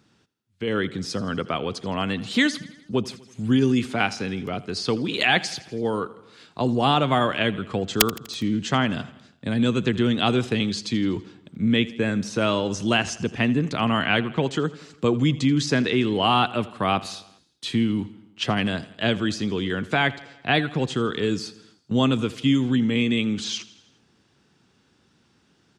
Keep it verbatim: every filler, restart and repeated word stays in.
very concerned about what's going on. And here's what's really fascinating about this. So we export a lot of our agriculture to China. And I know that they're doing other things to make themselves less dependent on our agriculture, but we do send a lot of crops to China every single year. In fact, agriculture is one of the few remaining